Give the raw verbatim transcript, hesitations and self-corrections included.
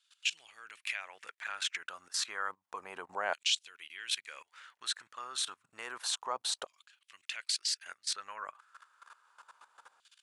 The original herd of cattle that pastured on the Sierra Bonita Ranch thirty years ago was composed of native scrub stock from Texas and Sonora.